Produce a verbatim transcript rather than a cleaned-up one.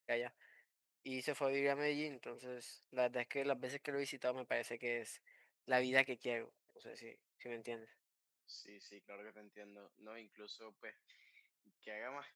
de allá. Y se fue a vivir a Medellín, entonces la verdad es que las veces que lo he visitado me parece que es la vida que quiero. No sé si, si me entiendes. Sí, sí, claro que te entiendo. No, incluso pues que haga más